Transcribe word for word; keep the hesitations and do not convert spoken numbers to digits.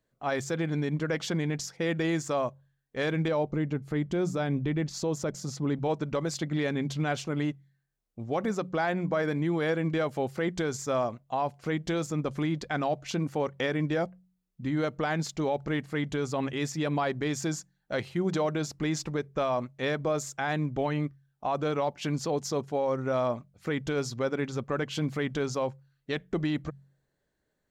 I said it in the introduction, in its heydays, uh, Air India operated freighters and did it so successfully, both domestically and internationally. What is the plan by the new Air India for freighters? Uh, are freighters in the fleet an option for Air India? Do you have plans to operate freighters on A C M I basis? A huge orders placed with uh, Airbus and Boeing. Other options also for uh, freighters, whether it is a production freighters of yet to be